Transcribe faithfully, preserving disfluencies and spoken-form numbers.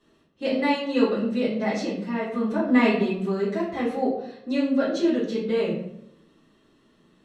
Hiện nay, nhiều bệnh viện đã triển khai phương pháp này đến với các thai phụ, nhưng vẫn chưa được triệt để.